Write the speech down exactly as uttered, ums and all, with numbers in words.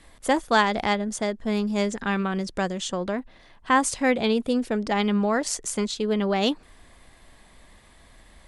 "Seth, lad," Adam said, putting his arm on his brother's shoulder, "hast heard anything from Dinah Morse since she went away?"